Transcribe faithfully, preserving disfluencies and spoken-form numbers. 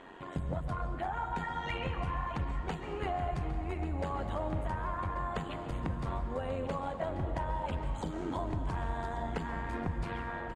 我放个万里外，明月与我同在，远方为我等待，心澎湃。